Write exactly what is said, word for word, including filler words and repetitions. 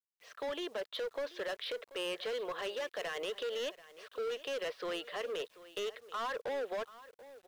स्कूली बच्चों को सुरक्षित पेयजल मुहैया कराने के लिए स्कूल के रसोई घर में एक आर ओ वाटर